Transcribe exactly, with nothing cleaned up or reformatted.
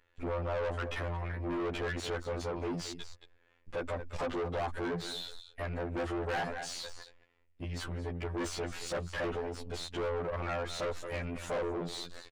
You'll know of a town in military circles at least, that the puddle dockers and the river rats, these were the derisive subtitles bestowed on our South End foes,